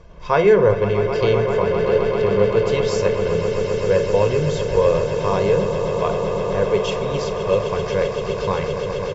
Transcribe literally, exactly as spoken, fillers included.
Higher revenue came from the derivatives segment, where volumes were higher but average fees per contract declined.